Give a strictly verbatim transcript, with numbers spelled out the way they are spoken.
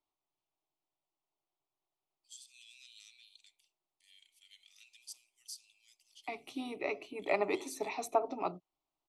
أكيد، أكيد. أنا بقيت الصراحة أستخدم أط